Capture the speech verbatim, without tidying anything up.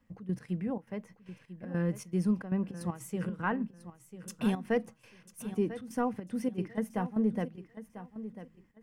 beaucoup de tribus en fait. Euh, c'est des zones quand même qui sont assez rurales. Et en fait, c'était tout ça, en fait, tous ces décrets, c'était afin d'établir